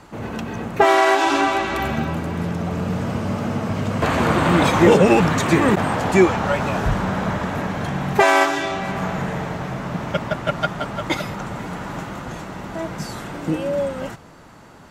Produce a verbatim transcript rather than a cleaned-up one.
Oh, dude, do it right now. That's really